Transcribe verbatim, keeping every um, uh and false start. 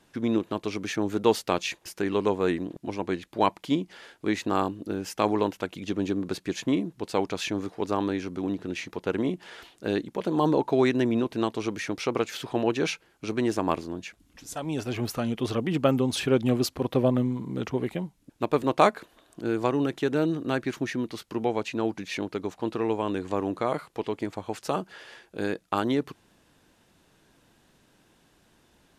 minut na to, żeby się wydostać z tej lodowej, można powiedzieć, pułapki, wyjść na stały ląd taki, gdzie będziemy bezpieczni, bo cały czas się wychładzamy i żeby uniknąć hipotermii. I potem mamy około jednej minuty na to, żeby się przebrać w suchą odzież, żeby nie zamarznąć. Czy sami jesteśmy w stanie to zrobić, będąc średnio wysportowanym człowiekiem? Na pewno tak. Warunek jeden, najpierw musimy to spróbować i nauczyć się tego w kontrolowanych warunkach pod okiem fachowca, a nie